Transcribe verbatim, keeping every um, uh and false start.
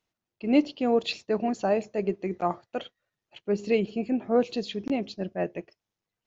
Генетикийн өөрчлөлттэй хүнс аюултай гэдэг доктор профессорын ихэнх нь хуульчид шүдний эмчнэр байдаг.